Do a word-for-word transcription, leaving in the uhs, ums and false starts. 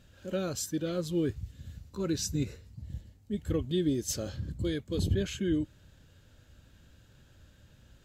rast i razvoj korisnih mikrogljivica koje pospješuju